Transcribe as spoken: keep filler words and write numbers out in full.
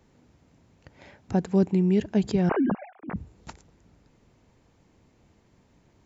подводный мир океаны